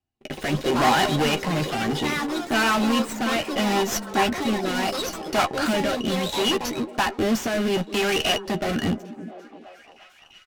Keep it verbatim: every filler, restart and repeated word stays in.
Frankly Right, where can we find you? So our website is frankly right dot co dot n z, but also we're very active on Instagram.